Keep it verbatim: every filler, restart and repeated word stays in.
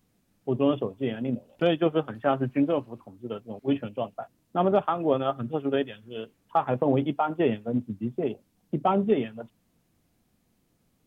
不遵守戒严令的人，所以就是很像是军政府统治的这种威权状态。那么在韩国呢，很特殊的一点是它还分为一般戒严跟紧急戒严。一般戒严的